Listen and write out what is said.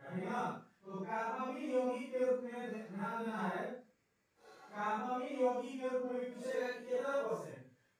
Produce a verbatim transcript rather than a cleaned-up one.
है ना। तो कर्मवी योगी के रूप में ध्यान देना है, कर्मवी योगी के रूप में पूछेगा कि कितना परसेंट,